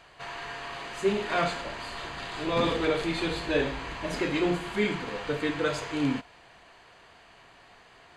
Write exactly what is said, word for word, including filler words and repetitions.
sin aspas. Uno de los beneficios de él es que tiene un filtro, este filtro es